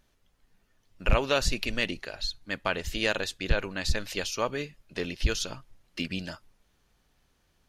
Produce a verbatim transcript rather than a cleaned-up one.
raudas y quiméricas, me parecía respirar una esencia suave, deliciosa, divina.